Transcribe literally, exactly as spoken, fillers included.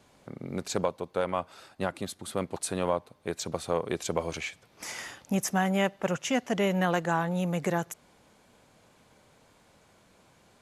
netřeba to téma nějakým způsobem podceňovat, je třeba, se, je třeba ho řešit. Nicméně, proč je tedy nelegální migrace